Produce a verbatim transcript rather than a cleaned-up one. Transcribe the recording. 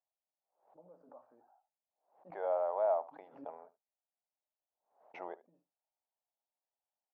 Bon bah c'est parfait. Que, euh, ouais, après, ils viennent jouer.